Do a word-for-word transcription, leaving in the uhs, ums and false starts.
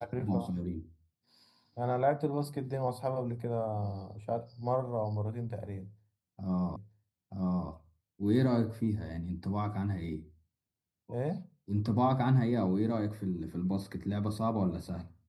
عارفها. صغيرين. انا لعبت الباسكت دي مع اصحابي قبل كده، مش عارف مرة او مرتين تقريبا. اه. اه. وايه رأيك فيها؟ يعني انطباعك عنها ايه؟ ايه؟ انطباعك عنها ايه، او ايه رأيك في ال- في الباسكت؟ لعبة صعبة ولا سهلة؟